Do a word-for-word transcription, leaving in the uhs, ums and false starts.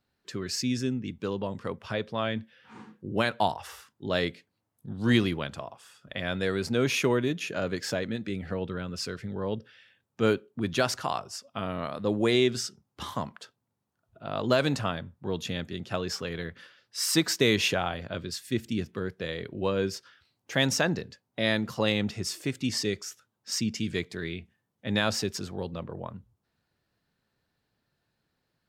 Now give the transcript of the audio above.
tour season, the Billabong Pro pipeline went off, like really went off. And there was no shortage of excitement being hurled around the surfing world, but with just cause. Uh, the waves pumped. Uh, eleven-time world champion Kelly Slater, six days shy of his fiftieth birthday, was transcendent and claimed his fifty-sixth C T victory and now sits as world number one.